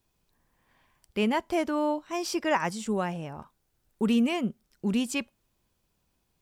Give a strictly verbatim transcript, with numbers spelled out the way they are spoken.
레나테도 한식을 아주 좋아해요. 우리는 우리 집